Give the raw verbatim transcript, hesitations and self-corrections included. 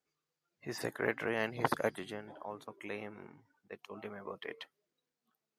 His secretary and his adjutant also claim they told him about it.